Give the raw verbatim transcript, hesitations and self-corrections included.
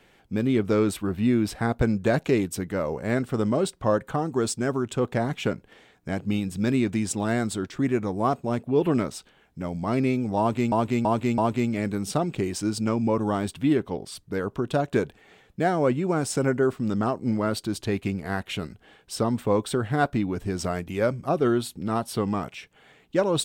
Many of those reviews happened decades ago, and for the most part, Congress never took action. That means many of these lands are treated a lot like wilderness. No mining, logging, logging, logging, logging, and in some cases, no motorized vehicles. They're protected. Now, a U S senator from the Mountain West is taking action. Some folks are happy with his idea, others not so much. Yellowstone